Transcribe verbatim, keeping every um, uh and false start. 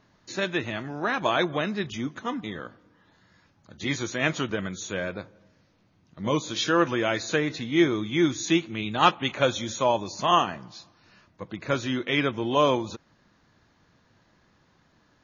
said to him, "Rabbi, when did you come here?" Jesus answered them and said, "Most assuredly I say to you, you seek me not because you saw the signs, but because you ate of the loaves